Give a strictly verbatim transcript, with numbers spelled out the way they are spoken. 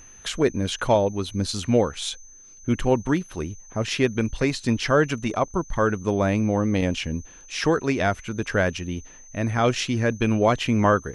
The next witness called was Missus Morse, who told briefly how she had been placed in charge of the upper part of the Langmore mansion shortly after the tragedy and how she had been watching Margaret